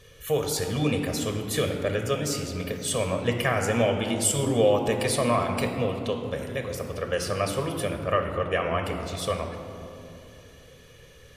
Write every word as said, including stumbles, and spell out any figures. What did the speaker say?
Forse l'unica soluzione per le zone sismiche sono le case mobili su ruote, che sono anche molto belle. Questa potrebbe essere una soluzione, però ricordiamo anche che ci sono